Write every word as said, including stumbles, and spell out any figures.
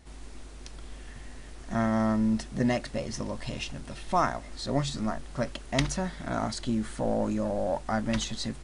And the next bit is the location of the file. So once you've done that, click enter, and it'll ask you for your administrative